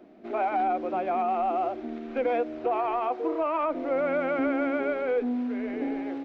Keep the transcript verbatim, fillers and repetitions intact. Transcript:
Хлебная звезда прожить.